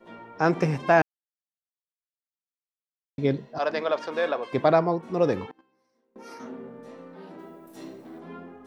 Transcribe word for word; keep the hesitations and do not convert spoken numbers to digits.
Antes estaba... Ahora tengo la opción de verla, porque Paramount no lo tengo.